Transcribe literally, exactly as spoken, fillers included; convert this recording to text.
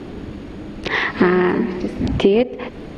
Аа тэгээд